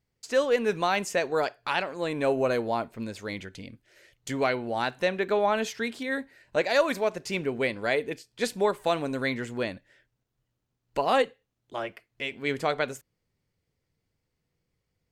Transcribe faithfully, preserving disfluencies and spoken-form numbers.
still in the mindset where like, I don't really know what I want from this Ranger team. Do I want them to go on a streak here? Like, I always want the team to win, right? It's just more fun when the Rangers win. But, like, it, we talk about this